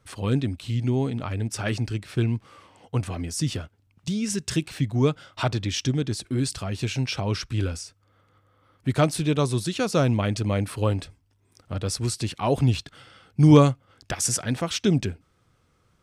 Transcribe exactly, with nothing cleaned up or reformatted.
Freund im Kino in einem Zeichentrickfilm und war mir sicher, diese Trickfigur hatte die Stimme des österreichischen Schauspielers. »Wie kannst du dir da so sicher sein?« meinte mein Freund. Ja, das wusste ich auch nicht, nur dass es einfach stimmte.